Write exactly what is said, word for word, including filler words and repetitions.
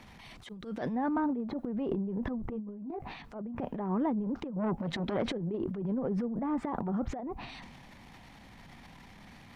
Chúng tôi vẫn mang đến cho quý vị những thông tin mới nhất và bên cạnh đó là những tiểu mục mà chúng tôi đã chuẩn bị với những nội dung đa dạng và hấp dẫn.